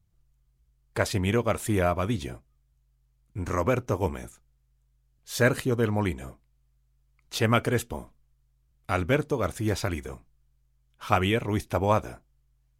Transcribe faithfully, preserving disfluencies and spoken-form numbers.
Casimiro García Abadillo, Roberto Gómez, Sergio del Molino, Chema Crespo, Alberto García Salido, Javier Ruiz Taboada,